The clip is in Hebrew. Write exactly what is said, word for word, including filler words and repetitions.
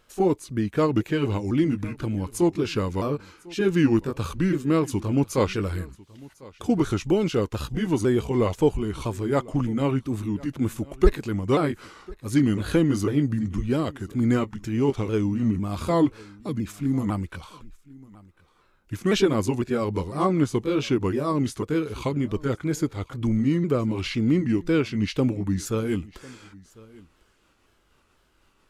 נפוץ בעיקר בקרב העולים מברית המועצות לשעבר שהביאו את התחביב מארצות המוצא שלהם. קחו בחשבון שהתחביב הזה יכול להפוך לחוויה קולינרית ובריאותית מפוקפקת למדי, אז אם אינכם מזהים במדויק את מיני הפטריות הראויים למאכל, עדיף להימנע מכך. לפני שנעזוב את יער ברעם, נספר שביער מסתתר אחד מבתי הכנסת הקדומים והמרשימים ביותר שנשתמרו בישראל.